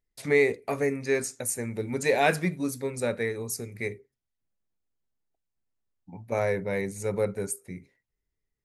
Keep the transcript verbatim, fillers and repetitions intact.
में Avengers assemble, मुझे आज भी गूजबम्स आते हैं वो सुन के। बाय बाय, जबरदस्ती।